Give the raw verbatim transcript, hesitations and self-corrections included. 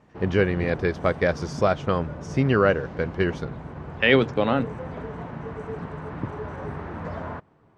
And joining me on today's podcast is Slash Film senior writer Ben Peterson. Hey, what's going on?